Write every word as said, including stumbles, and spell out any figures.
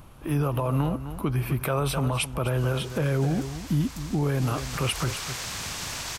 i de l'ONU codificades amb les parelles E U i U N respectivament.